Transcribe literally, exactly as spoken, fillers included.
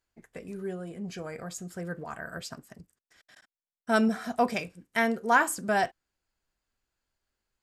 that you really enjoy, or some flavored water or something. Um, okay, and last but